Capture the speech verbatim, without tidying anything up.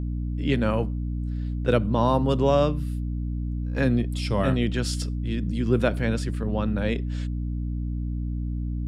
you know, that a mom would love. And sure. and you just, you, you live that fantasy for one night.